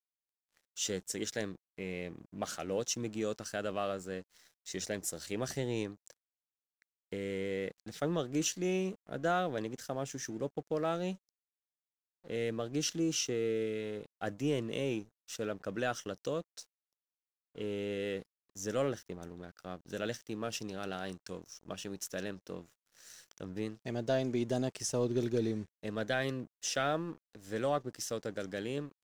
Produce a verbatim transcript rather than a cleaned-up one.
שיש להם אה, מחלות שמגיעות אחרי הדבר הזה, שיש להם צרכים אחרים. אה, לפעמים מרגיש לי, אדר, ואני אגיד לך משהו שהוא לא פופולרי, אה, מרגיש לי שה-די אן איי של המקבלי ההחלטות, אה, זה לא ללכת עם הלומי הקרב, זה ללכת עם מה שנראה לעין טוב, מה שמצטלם טוב, אתה מבין? הם עדיין בעידן הכיסאות גלגלים. הם עדיין שם, ולא רק בכיסאות הגלגלים,